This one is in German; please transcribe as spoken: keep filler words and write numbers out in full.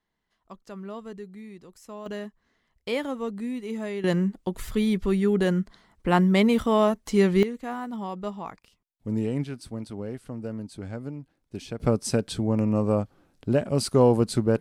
Och dem love de Gud, och sade, Ere var Gud i höjden och fri på jorden, bland människor till vilka han har behag. When the angels went away from them into heaven, the shepherds said to one another, Let us go over to Bethlehem